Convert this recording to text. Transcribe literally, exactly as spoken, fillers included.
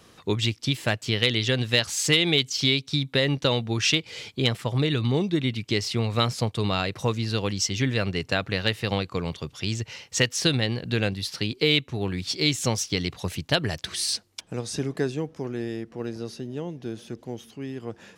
Objectif, attirer les jeunes vers ces métiers qui peinent à embaucher et informer le monde de l'éducation. Vincent Thomas est proviseur au lycée Jules Verne d'Étaples et référent école entreprise. Cette semaine de l'industrie est pour lui essentielle et profitable à tous. Alors c'est l'occasion pour les, pour les enseignants de se construire